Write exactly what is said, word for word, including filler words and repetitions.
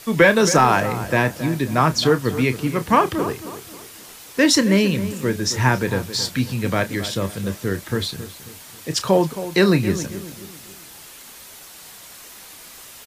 Who Benazai that you did not serve Rabbi Akiva properly? There's a name for this habit of speaking about yourself in the third person. It's called Iliism.